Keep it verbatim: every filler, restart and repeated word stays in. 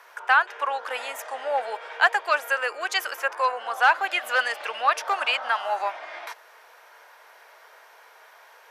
Диктант про українську мову, а також взяли участь у святковому заході «Дзвени струмочком. Рідна мова».